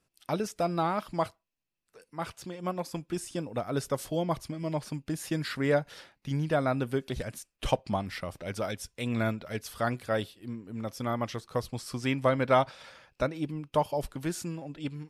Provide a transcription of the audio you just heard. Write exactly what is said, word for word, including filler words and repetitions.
alles danach macht macht's mir immer noch so ein bisschen, oder alles davor macht's mir immer noch so ein bisschen schwer, die Niederlande wirklich als Top-Mannschaft, also als England, als Frankreich im, im Nationalmannschaftskosmos zu sehen, weil mir da dann eben doch auf gewissen und eben